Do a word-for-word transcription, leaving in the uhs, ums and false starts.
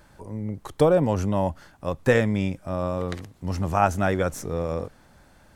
Ktoré možno témy možno vás najviac